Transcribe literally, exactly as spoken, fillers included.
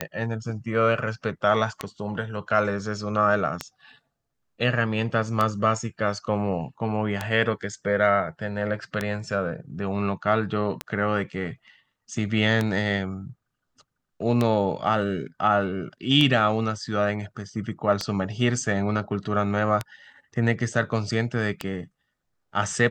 en el sentido de respetar las costumbres locales es una de las herramientas más básicas como, como viajero que espera tener la experiencia de, de un local. Yo creo de que si bien em, uno al, al ir a una ciudad en específico, al sumergirse en una cultura nueva, tiene que estar consciente de que acepta